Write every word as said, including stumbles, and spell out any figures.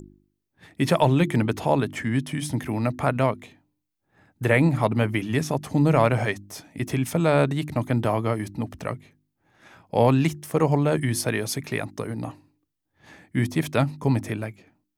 Ikke alle kunne betale tjue tusen kroner per dag. Dreng hadde med vilje satt honoraret høyt, i tilfelle det gikk noen dager uten oppdrag. Og litt for å holde useriøse klienter unna. Utgifter kom i tillegg.